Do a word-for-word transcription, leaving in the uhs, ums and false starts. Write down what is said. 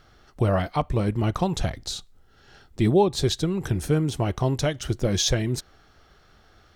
where I upload my contacts. The award system confirms my contacts with those same